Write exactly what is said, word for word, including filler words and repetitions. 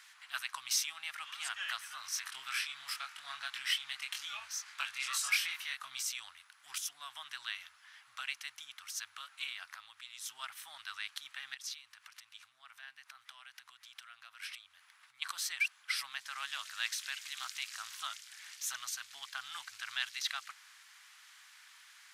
Edhe Komisioni Evropian ka thënë se këto vëshim u shkaktuan nga ndryshimet e klimës, përderisa shefja e Komisionit, Ursula von der Leyen, bëri të ditur se B E-ja ka mobilizuar fonde dhe ekipe emergjente për të ndihmuar vendet anëtare të goditura nga vërshimet. Njëkohësisht, shumë meteorologë dhe ekspert klimatik kanë thënë se nëse bota nuk ndërmerr diçka për